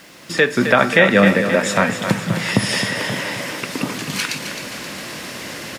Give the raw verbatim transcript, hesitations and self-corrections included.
節だけ読んでください。